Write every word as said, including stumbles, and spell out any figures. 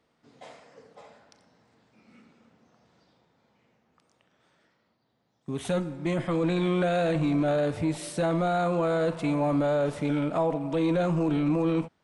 يسبح لله ما في السماوات وما في الأرض له الملك